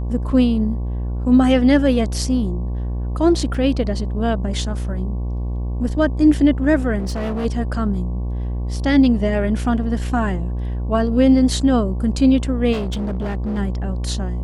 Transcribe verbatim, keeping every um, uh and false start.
The Queen, whom I have never yet seen, consecrated as it were by suffering, with what infinite reverence I await her coming, standing there in front of the fire, while wind and snow continue to rage in the black night outside.